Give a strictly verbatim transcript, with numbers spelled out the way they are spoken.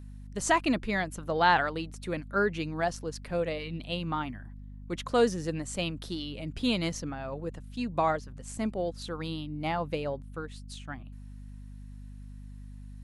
The second appearance of the latter leads to an urging restless coda in A minor, which closes in the same key and pianissimo with a few bars of the simple, serene, now veiled first strain.